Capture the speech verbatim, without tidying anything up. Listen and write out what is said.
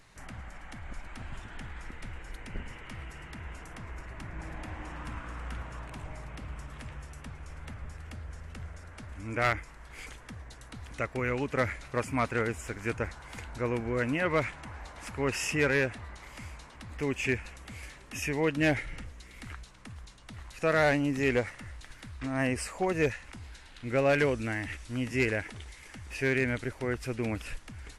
Да, такое утро, просматривается где-то голубое небо сквозь серые тучи. Сегодня вторая неделя на исходе, гололедная неделя. Все время приходится думать,